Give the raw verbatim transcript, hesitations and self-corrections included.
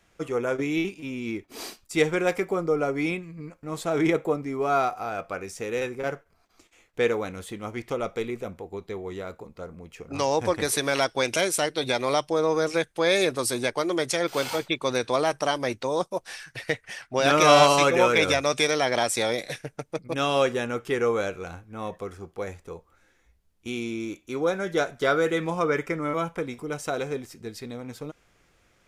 Yo la vi y sí es verdad que cuando la vi no no sabía cuándo iba a aparecer Edgar, pero bueno, si no has visto la peli tampoco te voy a contar mucho, ¿no? No, porque si me la cuentas exacto, ya no la puedo ver después, y entonces ya cuando me echan el cuento aquí con de toda la trama y todo, voy a quedar así No, como no, que ya no. no tiene la gracia, ¿ve? No, ya no quiero verla. No, por supuesto. Y, y bueno, ya, ya veremos a ver qué nuevas películas sales del, del cine venezolano.